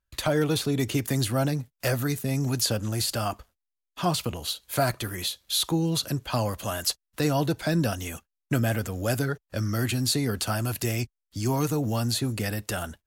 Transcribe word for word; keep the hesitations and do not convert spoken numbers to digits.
tirelessly to keep things running, everything would suddenly stop. Hospitals, factories, schools, and power plants, they all depend on you. No matter the weather, emergency, or time of day, you're the ones who get it done.